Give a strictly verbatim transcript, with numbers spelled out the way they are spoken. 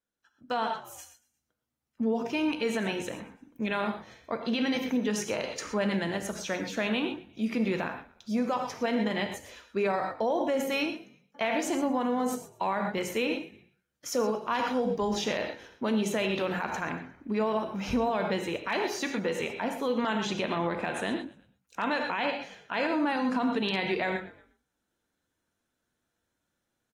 but walking is amazing, you know, or even if you can just get twenty minutes of strength training, you can do that. You got twenty minutes. We are all busy. Every single one of us are busy. So I call bullshit when you say you don't have time. We all, we all are busy. I was super busy. I still managed to get my workouts in. I'm a, I, I own my own company. I do every